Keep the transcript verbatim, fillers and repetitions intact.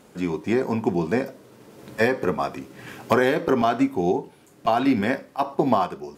जी होती है उनको बोलते हैं अप्रमादी, और अप्रमादी को पाली में अपमाद बोलते हैं।